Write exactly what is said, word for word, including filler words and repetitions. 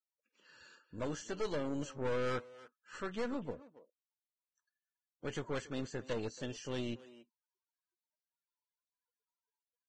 Most of the loans were forgivable, which of course means that they essentially